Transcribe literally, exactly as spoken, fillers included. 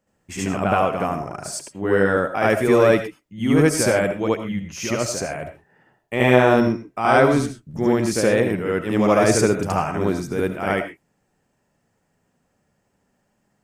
you know, about Gone West, where I feel like you had said what you just said, and I was going to say, and what I said at the time was that I